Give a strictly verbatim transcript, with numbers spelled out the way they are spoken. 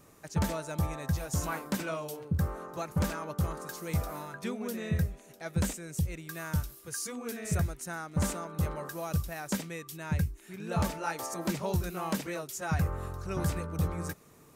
At your buzz, I mean it just might blow. But for now I concentrate on doing it. Ever since eighty-nine, pursuing it. Summertime insomnia, marauder past midnight. We love life, so we holding on real tight. Closing it with the music.